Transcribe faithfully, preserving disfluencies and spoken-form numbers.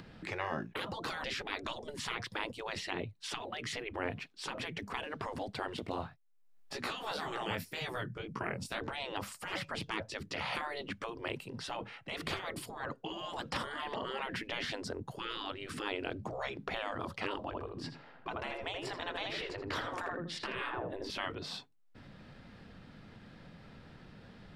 You can earn. Apple Card issued by Goldman Sachs Bank U S A, Salt Lake City branch. Subject to credit approval. Terms apply. Tecovas are one of my favorite boot brands. They're bringing a fresh perspective to heritage boot making, so they've carried forward all the time-honored traditions and quality you find in a great pair of cowboy boots. But they've made some innovations in comfort, style, and service.